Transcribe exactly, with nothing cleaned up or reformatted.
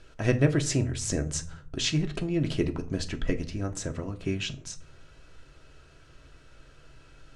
I had never seen her since, but she had communicated with Mister Peggotty on several occasions.